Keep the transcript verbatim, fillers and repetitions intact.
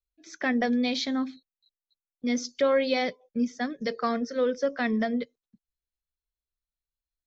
its condemnation of Nestorianism, the Council also condemned